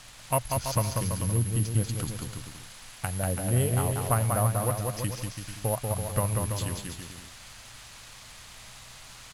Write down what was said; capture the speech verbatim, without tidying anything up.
up to something new business to do, and I may out find out what it is before I'm done with you.